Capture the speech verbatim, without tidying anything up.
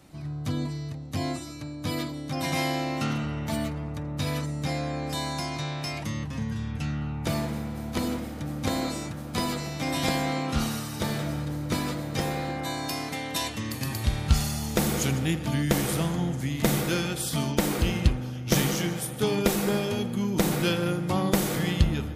Je n'ai plus envie de sourire, j'ai juste le goût de m'enfuir.